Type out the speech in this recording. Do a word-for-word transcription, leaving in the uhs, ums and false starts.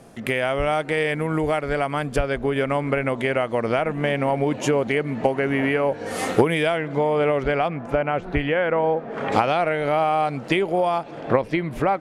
Que habla que en un lugar de La Mancha de cuyo nombre no quiero acordarme, no ha mucho tiempo que vivió un hidalgo de los de lanza en astillero, adarga antigua, rocín flaco.